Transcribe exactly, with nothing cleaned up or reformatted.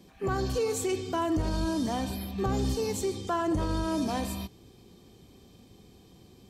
Monkeys eat bananas, monkeys eat bananas.